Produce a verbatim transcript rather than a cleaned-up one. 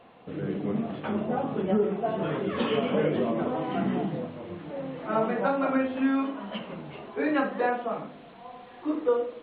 Về tăng năm mươi siêu, ư nhập đa soạn, cút tới.